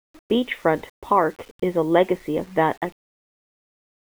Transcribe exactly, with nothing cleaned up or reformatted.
Beachfront Park is a legacy of that activity.